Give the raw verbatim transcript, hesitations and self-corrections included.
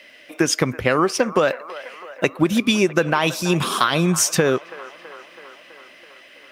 this comparison, but like, would he be the Nyheim Hines to